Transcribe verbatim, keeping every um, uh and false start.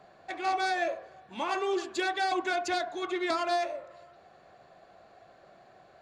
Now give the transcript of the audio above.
গ্রামে মানুষ জেগে উঠেছে। কুচবিহারে